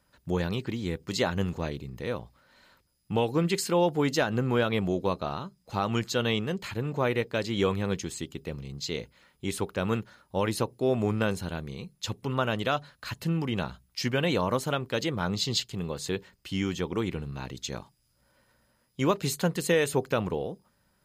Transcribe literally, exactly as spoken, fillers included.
모양이 그리 예쁘지 않은 과일인데요. 먹음직스러워 보이지 않는 모양의 모과가 과물전에 있는 다른 과일에까지 영향을 줄 수 있기 때문인지 이 속담은 어리석고 못난 사람이 저뿐만 아니라 같은 무리나 주변의 여러 사람까지 망신시키는 것을 비유적으로 이루는 말이죠. 이와 비슷한 뜻의 속담으로